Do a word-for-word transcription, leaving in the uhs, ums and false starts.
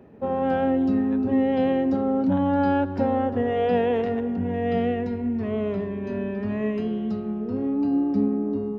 夢の中で